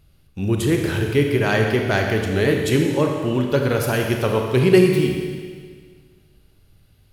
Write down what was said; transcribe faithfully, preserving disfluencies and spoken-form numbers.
مجھے گھر کے کرایے کے پیکیج میں جم اور پول تک رسائی کی توقع ہی نہیں تھی!